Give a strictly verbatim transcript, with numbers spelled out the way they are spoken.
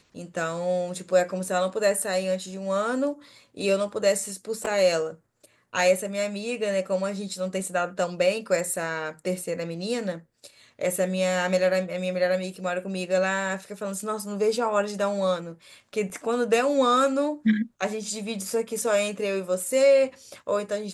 Então, tipo, é como se ela não pudesse sair antes de um ano e eu não pudesse expulsar ela. Aí essa minha amiga, né, como a gente não tem se dado tão bem com essa terceira menina, essa minha a melhor, am- a minha melhor amiga que mora comigo, ela fica falando assim, nossa, não vejo a hora de dar um ano. Porque quando der um ano, a gente divide isso aqui só entre eu e você, ou então a gente